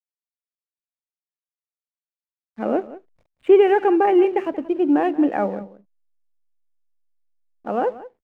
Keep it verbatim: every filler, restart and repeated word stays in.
خلاص. شيل الرقم بقى اللي انت حطيتيه في دماغك من الاول. خلاص.